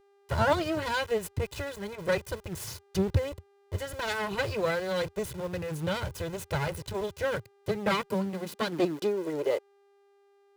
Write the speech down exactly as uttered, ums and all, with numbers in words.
all you have is pictures and then you write something stupid, it doesn't matter how hot you are, they're like, this woman is nuts, or this guy's a total jerk. They're not going to respond. They do read it.